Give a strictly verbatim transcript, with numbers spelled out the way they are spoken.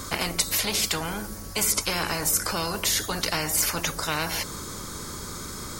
Entpflichtung ist er als Coach und als Fotograf